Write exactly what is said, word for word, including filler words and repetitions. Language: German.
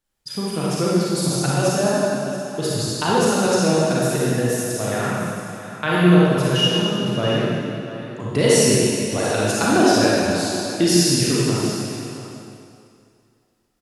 fünf nach zwölf, es muss was anders werden. Es muss alles anders werden als in den letzten zwei Jahren. hundert Prozent Stimme und bei Und deswegen, weil alles anders werden muss, ist es nicht fünf nach zwölf.